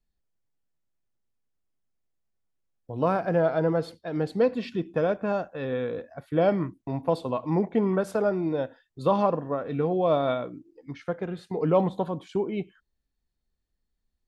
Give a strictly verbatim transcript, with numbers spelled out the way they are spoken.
والله انا انا ما س- ما سمعتش للثلاثه افلام منفصله. ممكن مثلا ظهر اللي هو، مش فاكر اسمه، اللي هو مصطفى دسوقي.